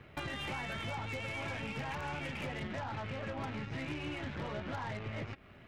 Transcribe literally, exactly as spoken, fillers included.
It's five o'clock, it's burning down, it's getting dark. Everyone you see is full of life. It's